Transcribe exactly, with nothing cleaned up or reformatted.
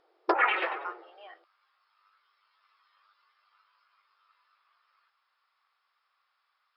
ตอนนี้เนี่ย